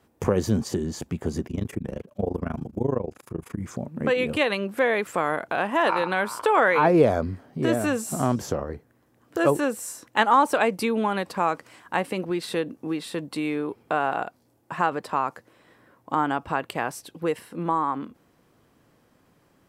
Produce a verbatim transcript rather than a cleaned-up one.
presences because of the internet all around the world for freeform radio. But you're getting very far ahead uh, in our story. I am. Yeah. This is. I'm sorry. This oh. is, and also I do want to talk. I think we should we should do uh, have a talk on a podcast with Mom.